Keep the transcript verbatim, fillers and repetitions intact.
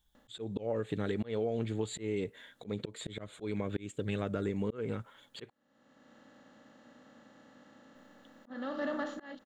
Düsseldorf, na Alemanha, ou onde você comentou que você já foi uma vez também lá da Alemanha. Você... Hannover é uma cidade